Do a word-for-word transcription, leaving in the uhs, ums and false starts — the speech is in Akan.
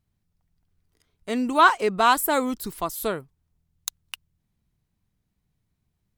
Ndoa ebaasa retu fa sor.